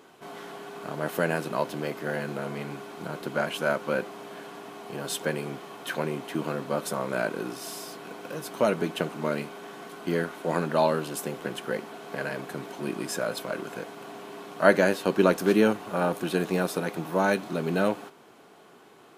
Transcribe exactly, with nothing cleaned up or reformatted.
Uh, my friend has an Ultimaker, and I mean, not to bash that, but you know, spending twenty-two hundred bucks on that is it's quite a big chunk of money. Here, four hundred dollars. This thing prints great, and I am completely satisfied with it. All right, guys. Hope you liked the video. Uh, if there's anything else that I can provide, let me know.